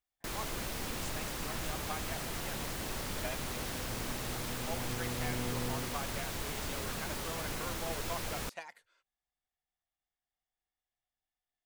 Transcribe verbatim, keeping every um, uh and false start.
We're kind of throwing a curveball. We're talking about tech.